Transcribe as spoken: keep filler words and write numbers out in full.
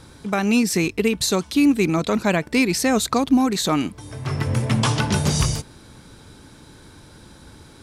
Μπανίζει ρυψοκίνδυνο, τον χαρακτήρισε ο Σκοτ Μόρισον.